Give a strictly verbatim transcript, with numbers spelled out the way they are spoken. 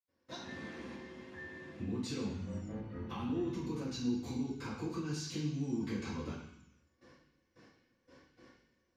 もちろんあの男たちもこの過酷な試験を受けたのだ。